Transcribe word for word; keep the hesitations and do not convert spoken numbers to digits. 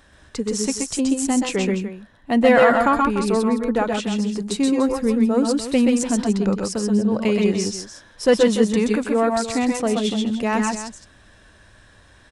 to the sixteenth century, and there are copies or reproductions of the two or three most famous hunting books of the Middle Ages, such as the Duke of York's translation of Gaston